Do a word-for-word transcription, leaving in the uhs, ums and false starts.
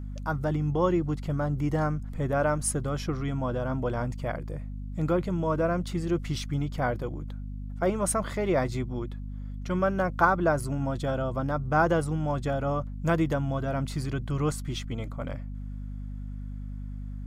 اولین باری بود که من دیدم پدرم صداش رو روی مادرم بلند کرده. انگار که مادرم چیزی رو پیش بینی کرده بود. و این واسم خیلی عجیب بود، چون من نه قبل از اون ماجرا و نه بعد از اون ماجرا ندیدم مادرم چیزی رو درست پیش بینی کنه.